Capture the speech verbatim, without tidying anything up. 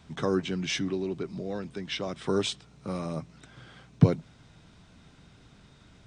encourage him to shoot a little bit more and think shot first. Uh, but